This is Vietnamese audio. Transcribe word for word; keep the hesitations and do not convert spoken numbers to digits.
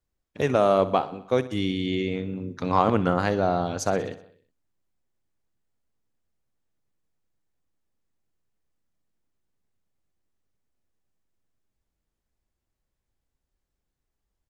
Hay là bạn có gì cần hỏi mình à, hay là sao vậy?